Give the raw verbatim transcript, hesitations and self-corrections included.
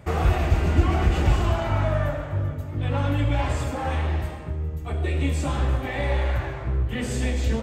And I'm your best friend. I think it's unfair. You're six